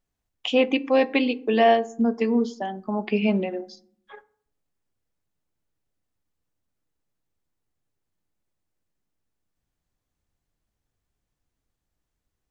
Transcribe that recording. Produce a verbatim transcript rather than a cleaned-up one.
¿Qué tipo de películas no te gustan? ¿Cómo qué géneros?